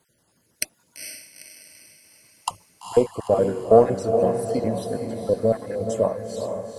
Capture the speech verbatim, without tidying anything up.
They provided warnings about thieves and to prevent themselves.